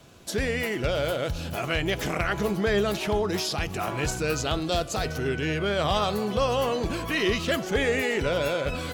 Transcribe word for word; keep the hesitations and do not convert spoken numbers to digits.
Seele. Wenn ihr krank und melancholisch seid, dann ist es an der Zeit für die Behandlung, die ich empfehle.